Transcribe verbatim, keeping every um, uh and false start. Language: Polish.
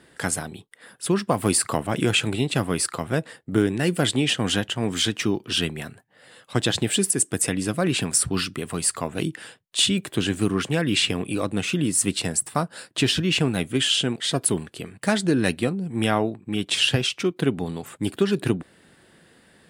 kazami. Służba wojskowa i osiągnięcia wojskowe były najważniejszą rzeczą w życiu Rzymian. Chociaż nie wszyscy specjalizowali się w służbie wojskowej, ci, którzy wyróżniali się i odnosili zwycięstwa, cieszyli się najwyższym szacunkiem. Każdy legion miał mieć sześciu trybunów. Niektórzy trybu